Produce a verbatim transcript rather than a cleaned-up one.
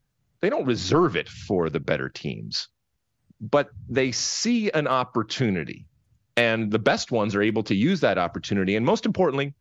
they don't reserve it for the better teams, but they see an opportunity. And the best ones are able to use that opportunity. And most importantly,